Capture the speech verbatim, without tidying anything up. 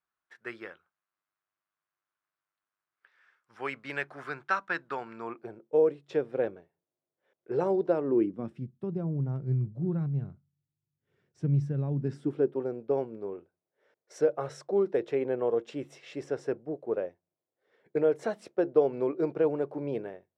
de el. Voi binecuvânta pe Domnul în orice vreme. Lauda Lui va fi totdeauna în gura mea. Să mi se laude sufletul în Domnul, să asculte cei nenorociți și să se bucure. Înălțați pe Domnul împreună cu mine,